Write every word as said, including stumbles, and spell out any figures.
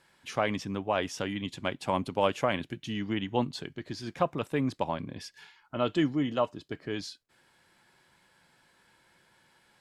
trainers in the way, so you need to make time to buy trainers. But do you really want to? Because there's a couple of things behind this. And I do really love this because